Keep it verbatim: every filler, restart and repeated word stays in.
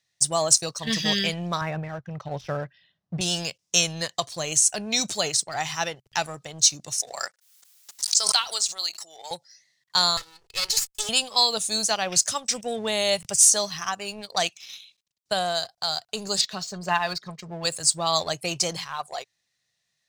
as well as feel comfortable Mhm. in my American culture being in a place a new place where I haven't ever been to before. So that was really cool. Um, and just eating all the foods that I was comfortable with, but still having, like, the, uh, English customs that I was comfortable with as well, like, they did have, like